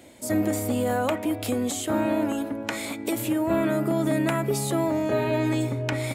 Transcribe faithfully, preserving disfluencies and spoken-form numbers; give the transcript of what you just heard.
Sympathy, I hope you can show me. If you wanna go, then I'll be so lonely.